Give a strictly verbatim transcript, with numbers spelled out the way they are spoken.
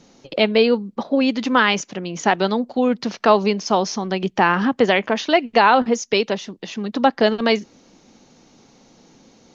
é meio ruído demais pra mim, sabe? Eu não curto ficar ouvindo só o som da guitarra, apesar que eu acho legal, eu respeito, acho, acho muito bacana, mas